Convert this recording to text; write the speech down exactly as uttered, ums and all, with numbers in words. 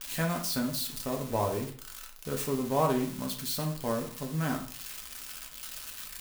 cannot sense without a body, therefore the body must be some part of man.